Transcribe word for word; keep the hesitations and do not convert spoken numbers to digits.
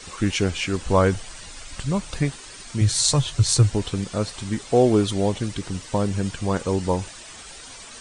creature, she replied. Do not take me such a simpleton as to be always wanting to confine him to my elbow.